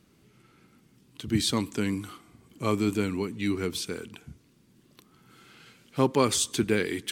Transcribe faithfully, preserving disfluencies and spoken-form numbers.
to be something other than what you have said. Help us today to